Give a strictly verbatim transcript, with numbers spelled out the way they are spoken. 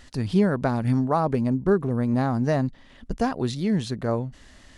to hear about him robbing and burglaring now and then, but that was years ago.